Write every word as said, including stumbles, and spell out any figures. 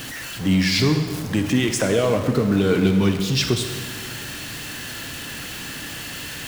des jeux d'été extérieurs, un peu comme le, le Molki, je sais pas si...